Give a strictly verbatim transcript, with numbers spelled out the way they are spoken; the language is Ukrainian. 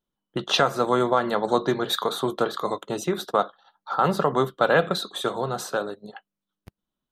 Під час завоювання Володимирсько-Суздальського князівства хан зробив перепис усього населення.